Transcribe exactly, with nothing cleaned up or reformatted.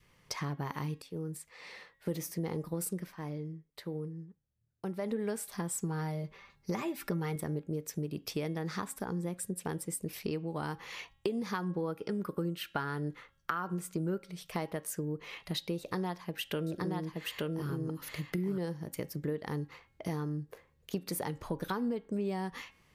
da bei iTunes, würdest du mir einen großen Gefallen tun. Und wenn du Lust hast, mal live gemeinsam mit mir zu meditieren, dann hast du am sechsundzwanzigsten Februar in Hamburg im Grünspan abends die Möglichkeit dazu. Da stehe ich anderthalb Stunden, anderthalb Stunden ähm, auf der Bühne, hört sich jetzt so blöd an, ähm, gibt es ein Programm mit mir.